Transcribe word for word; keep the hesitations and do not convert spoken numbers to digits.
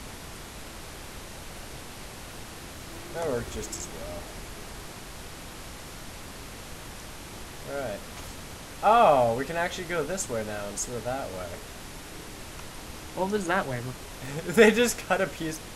That worked just as well. Alright. Oh, we can actually go this way now instead of that way. What was that way? They just cut a piece